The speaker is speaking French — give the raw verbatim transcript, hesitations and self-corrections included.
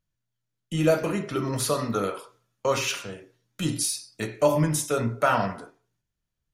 Il abrite le mont Sonder, Ochre, Pitts et Ormiston Pound.